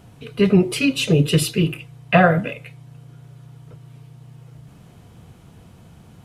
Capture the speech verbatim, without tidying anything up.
It didn't teach me to speak Arabic.